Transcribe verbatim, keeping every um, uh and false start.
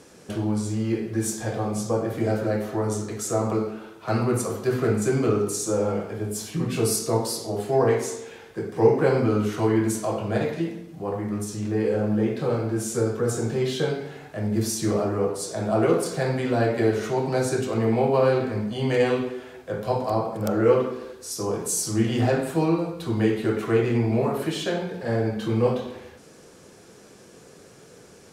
to see these patterns. But if you have, like for example, hundreds of different symbols, uh, if it's futures, stocks or forex, the program will show you this automatically, what we will see la um, later in this uh, presentation, and gives you alerts. And alerts can be like a short message on your mobile, an email, a pop-up, an alert. So it's really helpful to make your trading more efficient and to not